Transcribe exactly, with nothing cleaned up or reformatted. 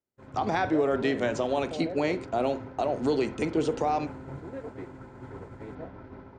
I'm happy with our defense. I want to keep Wink. I don't I don't really think there's a problem.